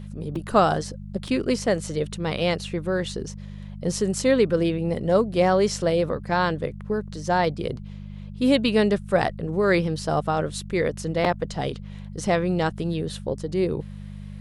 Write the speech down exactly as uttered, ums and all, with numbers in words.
me because, acutely sensitive to my aunt's reverses, and sincerely believing that no galley slave or convict worked as I did, he had begun to fret and worry himself out of spirits and appetite as having nothing useful to do.